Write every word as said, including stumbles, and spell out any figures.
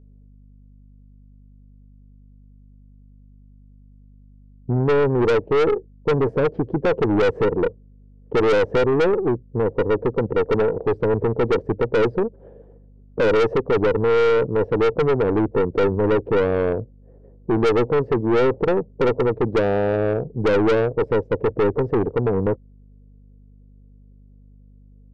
No, mira que cuando estaba chiquita quería hacerlo. Quería hacerlo y me acuerdo que compré como justamente un collarcito para eso. Pero ese collar me, me salió como malito, entonces no le quedaba. Y luego conseguí otro, pero como que ya, ya había, o sea, hasta que pude conseguir como uno